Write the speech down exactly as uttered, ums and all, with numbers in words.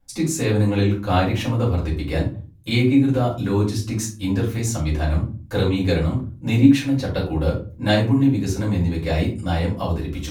Logistics സേവനങ്ങളിൽ കാര്യക്ഷമത വർദ്ധിപ്പിക്കാൻ ഏകീകൃത ലോജിസ്റ്റിക്സ് ഇന്റർഫേസ് സംവിധാനം, ക്രമീകരണം, നിരീക്ഷണ ചട്ടക്കൂട്, നൈപുണ്യ വികസനം എന്നിവയ്ക്കായി നയം അവതരിപ്പിച്ചു.